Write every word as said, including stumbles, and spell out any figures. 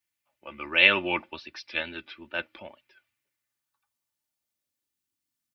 when the railroad was extended to that point.